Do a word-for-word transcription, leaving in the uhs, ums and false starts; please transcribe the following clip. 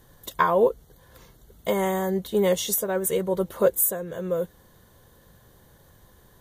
out. And, you know, she said I was able to put some emo